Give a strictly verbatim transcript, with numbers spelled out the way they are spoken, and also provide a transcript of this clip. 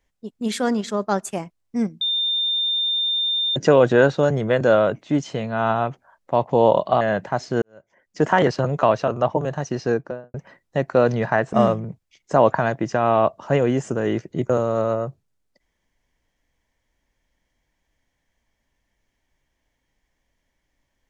你你说你说，抱歉，嗯。就我觉得说里面的剧情啊，包括呃，它是就它也是很搞笑的。到后面它其实跟那个女孩子，嗯、呃，在我看来比较很有意思的一一个，